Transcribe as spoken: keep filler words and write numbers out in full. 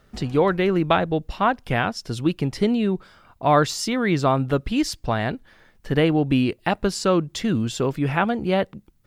to Your Daily Bible Podcast as we continue our series on the Peace Plan. Today will be episode two, so if you haven't yet